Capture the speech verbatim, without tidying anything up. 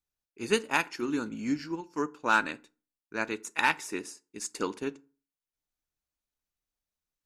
Is it actually unusual for a planet that its axis is tilted?